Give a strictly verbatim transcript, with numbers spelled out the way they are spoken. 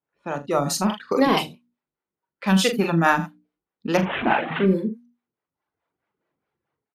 för att jag är svartsjuk. Nej. Kanske till och med lättare. Mm.